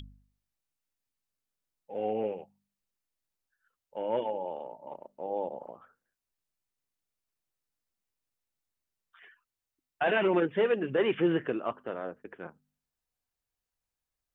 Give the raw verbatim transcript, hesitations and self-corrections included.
اه اه اه انا الرومانسيه بالنسبه لي فيزيكال اكتر على فكره.